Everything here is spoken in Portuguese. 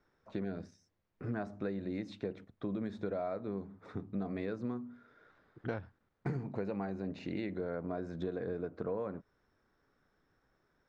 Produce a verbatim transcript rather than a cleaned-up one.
Tinha minhas, minhas playlists, que é tipo tudo misturado na mesma, É. coisa mais antiga, mais de ele- eletrônico.